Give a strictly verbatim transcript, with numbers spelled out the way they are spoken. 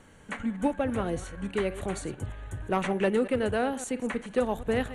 Le plus beau palmarès du kayak français. L'argent glané au Canada, ses compétiteurs hors pair